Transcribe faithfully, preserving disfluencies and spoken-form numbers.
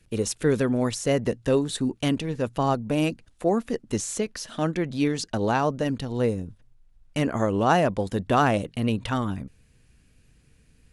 It is furthermore said that those who enter the fog bank forfeit the six hundred years allowed them to live and are liable to die at any time.